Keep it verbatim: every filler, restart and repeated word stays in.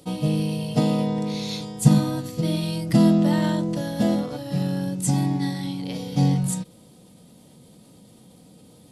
Don't think about the world tonight. It's